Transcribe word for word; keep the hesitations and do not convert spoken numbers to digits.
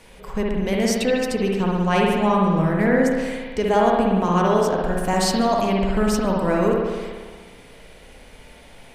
equip ministers to become lifelong learners, developing models of professional and personal growth,